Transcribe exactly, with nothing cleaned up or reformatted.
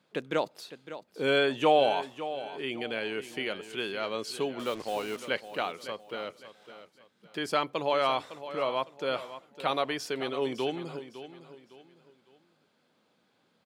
Ett brott. Ett brott. Uh, ja, ja, ingen är ju felfri. Även solen har ju fläckar. Så att, uh, till exempel har jag prövat uh, cannabis i min ungdom.